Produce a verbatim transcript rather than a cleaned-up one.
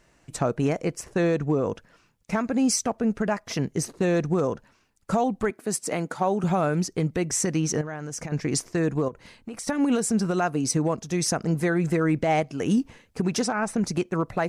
Utopia, it's third world. Companies stopping production is third world. Cold breakfasts and cold homes in big cities around this country is third world. Next time we listen to the lovies who want to do something very, very badly, can we just ask them to get the replacement